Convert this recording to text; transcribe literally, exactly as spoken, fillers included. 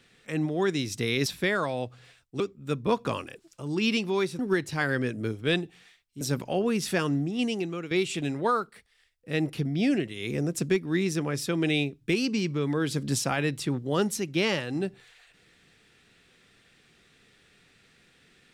and more these days. Farrell wrote the book on it, a leading voice in the retirement movement. I've always found meaning and motivation in work and community, and that's a big reason why so many baby boomers have decided to once again